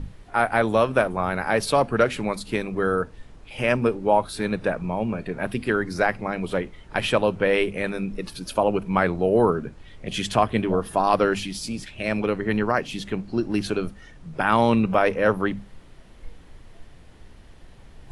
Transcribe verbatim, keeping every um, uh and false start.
I, I love that line. I saw a production once, Ken, where Hamlet walks in at that moment, and I think her exact line was like, "I shall obey," and then it's, it's followed with "my lord," and she's talking to her father. She sees Hamlet over here, and you're right, she's completely sort of bound by every